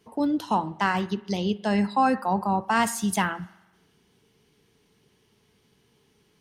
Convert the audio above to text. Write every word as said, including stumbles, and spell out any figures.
觀塘大業里對開嗰個巴士站